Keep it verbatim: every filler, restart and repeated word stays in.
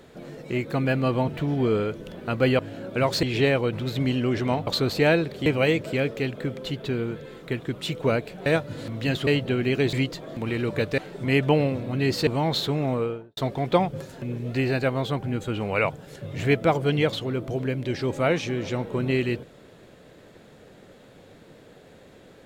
est quand même avant tout euh, un bailleur. Alors il gère douze mille logements social, qui est vrai qu'il y a quelques petites euh, quelques petits couacs. Bien sûr, de les résoudre vite pour les locataires. Mais bon, on essaie, les gens sont, euh, sont contents des interventions que nous faisons. Alors, je ne vais pas revenir sur le problème de chauffage, j'en connais les